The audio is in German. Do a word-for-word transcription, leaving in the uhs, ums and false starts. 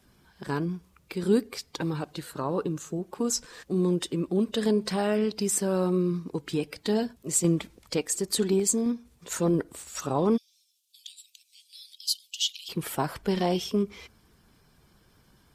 rangerückt. Man hat die Frau im Fokus und im unteren Teil dieser Objekte sind Texte zu lesen von Frauen aus unterschiedlichen Fachbereichen.